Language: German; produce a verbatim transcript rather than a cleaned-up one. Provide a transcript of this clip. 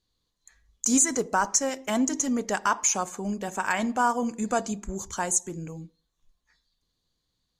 Diese Debatte endete mit der Abschaffung der Vereinbarung über die Buchpreisbindung.